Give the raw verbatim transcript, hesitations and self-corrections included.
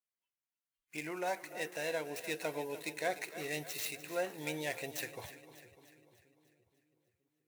Pilulak eta era guztietako botikak irentsi zituen mina kentzeko.